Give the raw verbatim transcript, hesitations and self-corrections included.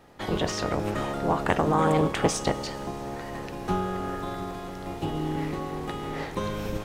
You just sort of walk it along and twist it.